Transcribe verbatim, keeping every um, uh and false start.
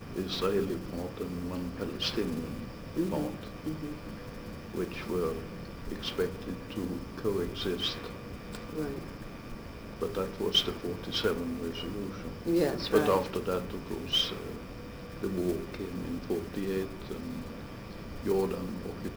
Israeli part and one Palestinian mm-hmm. part, mm-hmm. which were expected to coexist. Right. But that was the forty-seven resolution. Yes, but right. But after that, of course, uh, the war came in forty-eight and Jordan occupied